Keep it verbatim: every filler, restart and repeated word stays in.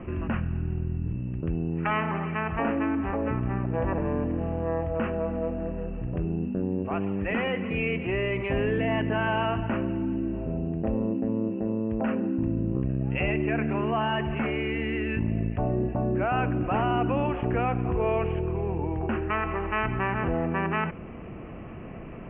Последний день лета, ветер гладит, как бабушка кошку.